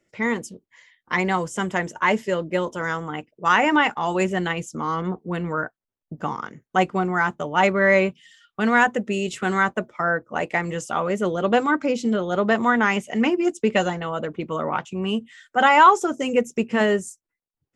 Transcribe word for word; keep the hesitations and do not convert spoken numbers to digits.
parents, I know sometimes I feel guilt around like, why am I always a nice mom when we're gone? Like when we're at the library, when we're at the beach, when we're at the park, like I'm just always a little bit more patient, a little bit more nice. And maybe it's because I know other people are watching me, but I also think it's because